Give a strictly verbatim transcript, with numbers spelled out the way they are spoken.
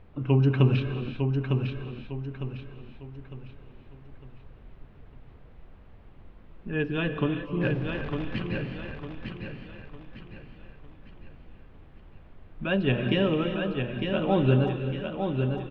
Atomcu kalır. Atomcu kalır. Atomcu kalır. Atomcu kalır. Evet, gayet komik. Evet, gayet komik. Evet, gayet komik. Bence yani genel olarak bence yani genel on üzerinden on üzerinden